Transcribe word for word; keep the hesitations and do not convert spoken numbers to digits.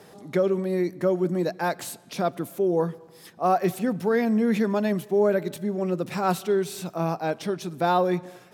Go to me. Go with me to Acts chapter four. Uh, if you're brand new here, my name's Boyd. I get to be one of the pastors uh, at Church of the Valley.